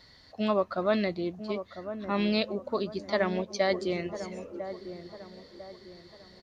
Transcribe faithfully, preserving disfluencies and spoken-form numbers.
kunywa bakaba banarebye hamwe uko igitaramo cyagenze.